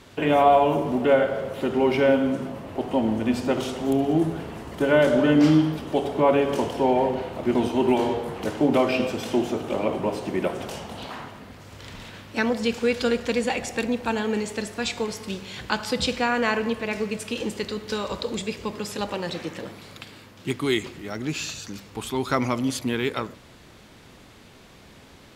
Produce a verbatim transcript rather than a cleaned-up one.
Materiál bude předložen potom ministerstvu, které bude mít podklady pro to, aby rozhodlo, jakou další cestou se v téhle oblasti vydat. Já moc děkuji, tolik tedy za expertní panel Ministerstva školství. A co čeká Národní pedagogický institut, o to už bych poprosila pana ředitele. Děkuji. Já když poslouchám hlavní směry a